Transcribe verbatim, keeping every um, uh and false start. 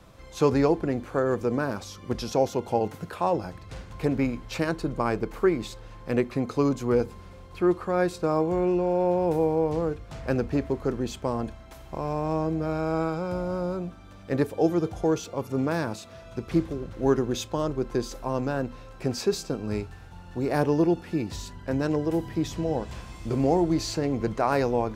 So the opening prayer of the Mass, which is also called the Collect, can be chanted by the priest, and it concludes with, "Through Christ our Lord," and the people could respond, "Amen." And if over the course of the Mass, the people were to respond with this Amen consistently, we add a little piece, and then a little piece more. The more we sing the dialogue